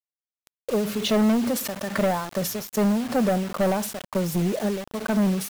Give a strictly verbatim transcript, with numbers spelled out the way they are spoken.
È ufficialmente stata creata e sostenuta da Nicolas Sarkozy all'epoca ministro